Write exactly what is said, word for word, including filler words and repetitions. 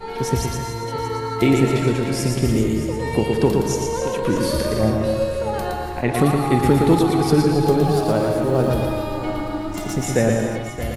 Você eis aqui que eu tipo, sem querer, com todos, tipo isso, tá ligado? Aí ele foi, ele foi em todos os professores e contou a mesma história. Ele falou, olha, sou sincero.